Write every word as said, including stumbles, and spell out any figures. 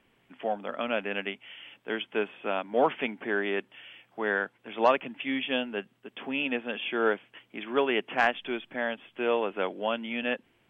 form their own identity. There's this uh, morphing period where there's a lot of confusion. The, the tween isn't sure if he's really attached to his parents still as a one unit,